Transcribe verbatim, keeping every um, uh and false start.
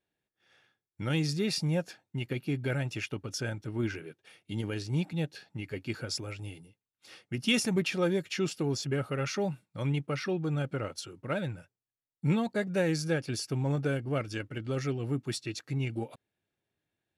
Но и здесь нет никаких гарантий, что пациент выживет, и не возникнет никаких осложнений. Ведь если бы человек чувствовал себя хорошо, он не пошел бы на операцию, правильно? Но когда издательство «Молодая гвардия» предложило выпустить книгу